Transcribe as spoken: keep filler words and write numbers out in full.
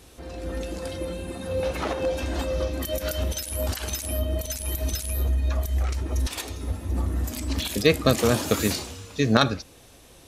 Где куда-то, что здесь? Здесь надо.